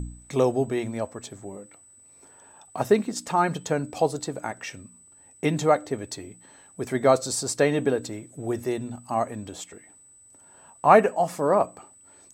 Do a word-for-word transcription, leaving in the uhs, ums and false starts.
global being the operative word. I think it's time to turn positive action into activity with regards to sustainability within our industry. I'd offer up